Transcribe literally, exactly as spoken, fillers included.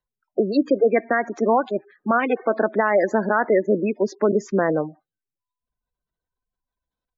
У віці дев'ятнадцять років Малік потрапляє за грати за бійку з полісменом.